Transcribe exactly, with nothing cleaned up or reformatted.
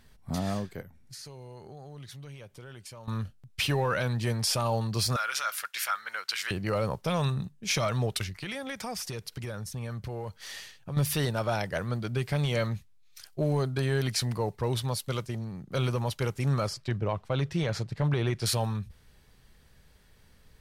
Ah, okay. Så, och, och liksom då heter det liksom Pure Engine Sound och så är det så här fyrtiofem minuters video eller något där han kör motorcykel enligt hastighetsbegränsningen på ja, men fina vägar. Men det, det kan ge, och det är ju liksom GoPro som har spelat in, eller de har spelat in med så det är bra kvalitet, så att det kan bli lite som